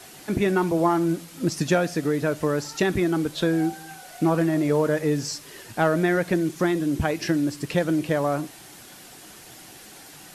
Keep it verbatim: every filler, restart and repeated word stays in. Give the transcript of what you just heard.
Champion number one, Mister Joe Segrito for us. Champion number two, not in any order, is our American friend and patron, Mister Kevin Keller.